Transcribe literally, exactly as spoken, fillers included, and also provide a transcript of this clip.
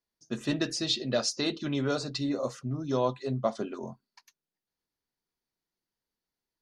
befindet sich in der State University of New York in Buffalo.